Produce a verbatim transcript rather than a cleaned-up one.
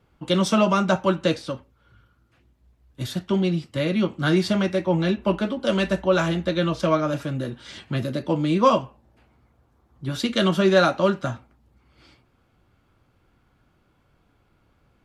¿Por qué no se lo mandas por texto? Ese es tu ministerio. Nadie se mete con él. ¿Por qué tú te metes con la gente que no se van a defender? Métete conmigo. Yo sí que no soy de la torta.